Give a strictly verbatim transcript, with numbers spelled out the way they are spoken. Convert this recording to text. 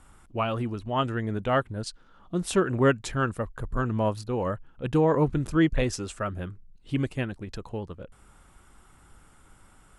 While he was wandering in the darkness, uncertain where to turn for Kapernaumov's door, a door opened three paces from him. He mechanically took hold of it.